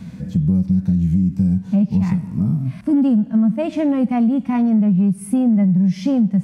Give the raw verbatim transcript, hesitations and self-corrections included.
që bëhet nga kaq vite. E qartë. Fundim, më the që në Itali ka një ndërgjegjësim dhe ndryshim të